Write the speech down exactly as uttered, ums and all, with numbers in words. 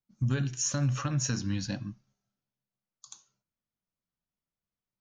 built Saint Francis Museum.